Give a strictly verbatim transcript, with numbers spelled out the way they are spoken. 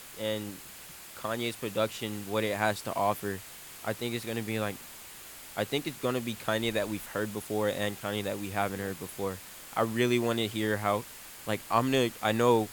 and Kanye's production, what it has to offer, I think it's gonna be like, I think it's gonna be Kanye that we've heard before and Kanye that we haven't heard before. I really want to hear how, like, I'm gonna, I know